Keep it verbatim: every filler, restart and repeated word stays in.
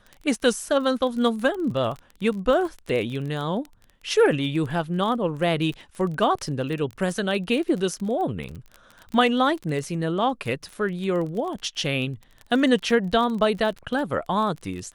It's the seventh of November, your birthday, you know. Surely you have not already forgotten the little present I gave you this morning. My likeness in a locket for your watch chain, a miniature done by that clever artist.